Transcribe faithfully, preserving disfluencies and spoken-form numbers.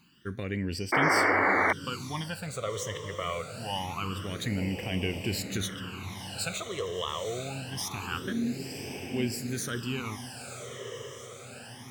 your budding resistance. But one of the things that I was thinking about while I was watching them kind of just, just essentially allow this to happen was this idea of